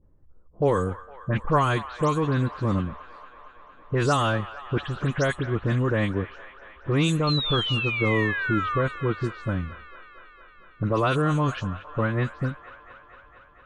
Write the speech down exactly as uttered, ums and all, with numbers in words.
Horror and pride struggled in its lineaments. His eye, which was contracted with inward anguish, gleamed on the persons of those whose breath was his thing, and the latter emotion, for an instant,